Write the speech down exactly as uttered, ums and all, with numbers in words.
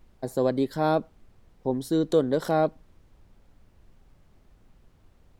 อ่ะสวัสดีครับผมชื่อต้นเด้อครับ